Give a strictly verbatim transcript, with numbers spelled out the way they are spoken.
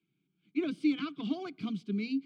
You know, see, an alcoholic comes to me